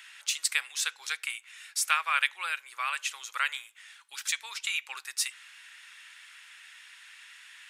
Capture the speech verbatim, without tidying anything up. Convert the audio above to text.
V čínském úseku řeky stává regulérní válečnou zbraní, už připouštějí politici.